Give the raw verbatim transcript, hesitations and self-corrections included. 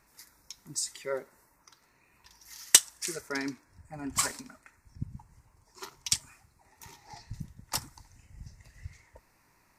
and secure it to the frame and then tighten up.